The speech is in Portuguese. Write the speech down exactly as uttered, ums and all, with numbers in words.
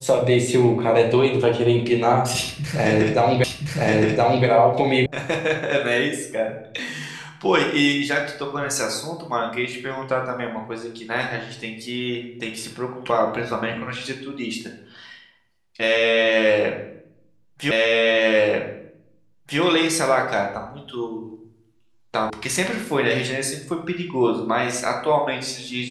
saber se o cara é doido, vai querer empinar, é, dá um, é, dá um grau comigo. Não é isso, cara? Pô, e já que tu tocou nesse assunto, mano, queria te perguntar também uma coisa que, né, a gente tem que, tem que se preocupar, principalmente quando a gente é turista. É, é, violência lá, cara, tá muito. Tá, porque sempre foi, né? Rio de Janeiro sempre foi perigoso, mas atualmente, esses dias